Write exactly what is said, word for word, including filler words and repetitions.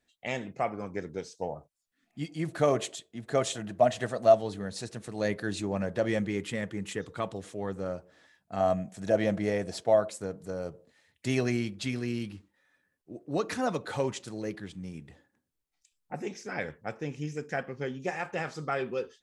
and you're probably going to get a good score. You, you've coached, you've coached at a bunch of different levels. You were an assistant for the Lakers. You won a W N B A championship, a couple for the, um, for the W N B A, the Sparks, the, the D League, G League. What kind of a coach do the Lakers need? I think Snyder. I think he's the type of player you have to have somebody with